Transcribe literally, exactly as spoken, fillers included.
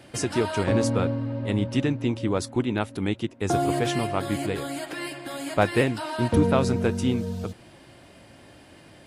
University of Johannesburg, and he didn't think he was good enough to make it as a professional rugby player. But then, in two thousand thirteen, a